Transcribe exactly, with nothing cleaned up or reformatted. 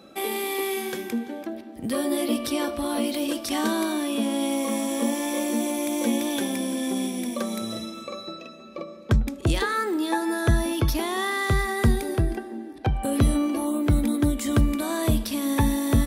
Döner iki apayrı hikaye. Yan yanayken, ölüm burnunun ucundayken.